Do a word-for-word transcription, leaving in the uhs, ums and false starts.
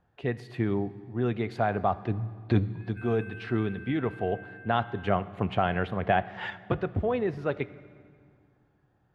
kids to really get excited about the, the, the good, the true, and the beautiful, not the junk from China or something like that. But the point is, is like a